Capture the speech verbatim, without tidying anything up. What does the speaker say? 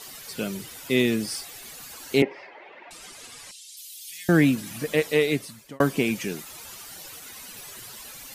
system is it's very it's Dark Ages.